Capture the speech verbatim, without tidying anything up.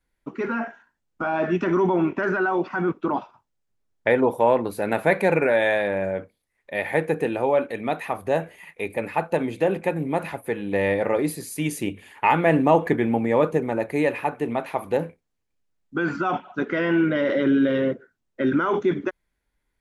وكده. فدي تجربه ممتازه لو حابب تروحها. حلو خالص. انا فاكر آه، آه، حته اللي هو المتحف ده، آه، كان حتى مش ده اللي كان المتحف ال- الرئيس السيسي عمل موكب المومياوات الملكيه لحد المتحف ده. بالظبط، كان ال- الموكب